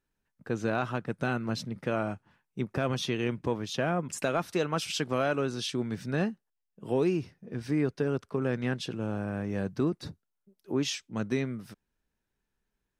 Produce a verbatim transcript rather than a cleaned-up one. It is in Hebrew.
כזה האח הקטן, מה שנקרא, עם כמה שירים פה ושם. הצטרפתי על משהו שכבר היה לו איזשהו מבנה. רועי הביא יותר את כל העניין של היהדות. הוא איש מדהים.